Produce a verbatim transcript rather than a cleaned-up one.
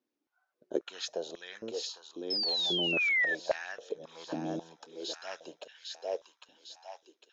Aquestes lents, Aquestes lents tenen una finalitat, finalitat estètica, estètica, estètica.